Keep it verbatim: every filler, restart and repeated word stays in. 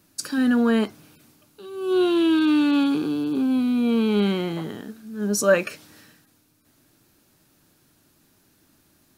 kind of went, eh. I was like,